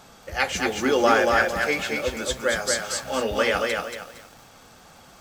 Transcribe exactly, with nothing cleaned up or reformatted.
actual, actual real live application of this grass on a layout.